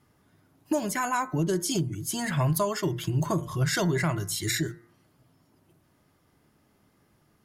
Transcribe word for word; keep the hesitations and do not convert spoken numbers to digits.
孟加拉国的妓女经常遭受贫困和社会上的歧视。